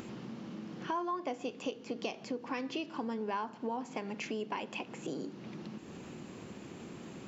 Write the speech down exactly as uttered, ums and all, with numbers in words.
How Long Does IT Take to get to Kranji Commonwealth War Cemetery By Taxi